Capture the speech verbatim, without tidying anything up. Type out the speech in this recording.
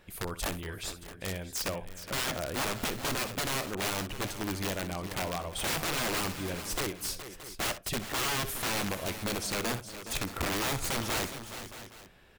for ten years, and so uh, you know, been, been, out, been out and around, went to Louisiana, now in Colorado, so I've been all around the United States. Uh, to go from like Minnesota to Korea seems like